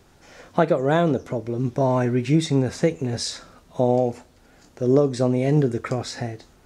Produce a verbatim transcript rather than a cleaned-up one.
I got around the problem by reducing the thickness of the lugs on the end of the crosshead